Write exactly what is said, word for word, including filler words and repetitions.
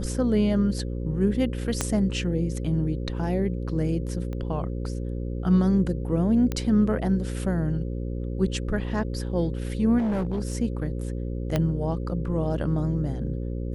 mausoleums rooted for centuries in retired glades of parks, among the growing timber and the fern, which perhaps hold fewer noble secrets than walk abroad among men.